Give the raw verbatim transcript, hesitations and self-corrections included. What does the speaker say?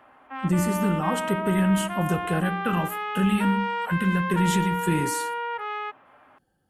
This is the last appearance of the character of Trillian until the Tertiary Phase.